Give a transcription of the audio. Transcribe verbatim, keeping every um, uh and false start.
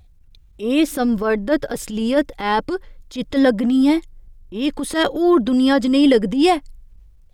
एह् संवर्धत असलियत ऐप चित्त लग्गनी ऐ। एह् कुसै होर दुनिया जनेही लगदी ऐ।